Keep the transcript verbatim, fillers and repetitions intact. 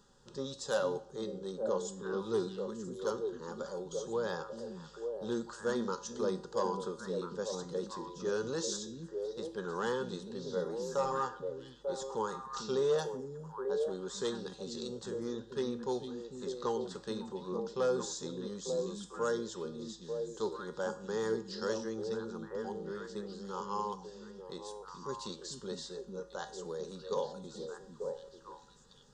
detail in the Gospel of Luke which we don't have elsewhere. Luke very much played the part of the investigative journalist. He's been around, he's been very thorough. It's quite clear, as we were seeing, that he's interviewed people, he's gone to people who are close. He uses his phrase when he's talking about Mary, treasuring things and pondering things in her heart. It's pretty explicit that that's where he got his information.